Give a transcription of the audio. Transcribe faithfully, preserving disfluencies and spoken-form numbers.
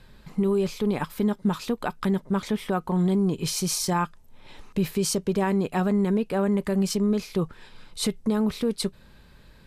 nuialluni arfineqmarluk aqqaneqmarlullu akornanni ississaaq piffissapilаани аваннамик аваннакангисиммиллу сутниангуллуутсук